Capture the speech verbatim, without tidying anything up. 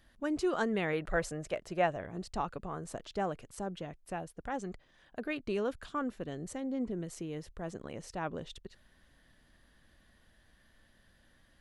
When two unmarried persons get together and talk upon such delicate subjects as the present, a great deal of confidence and intimacy is presently established between